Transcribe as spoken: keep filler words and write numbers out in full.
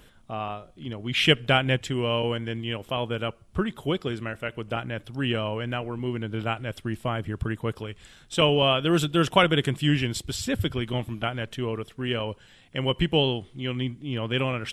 Uh, you know, we shipped dot net two point oh and then, you know, followed that up pretty quickly, as a matter of fact, with dot net three point oh, and now we're moving into dot net three point five here pretty quickly. So uh, there was a, there was quite a bit of confusion specifically going from dot net two point oh to three point oh, and what people, you know, need, you know, they don't understand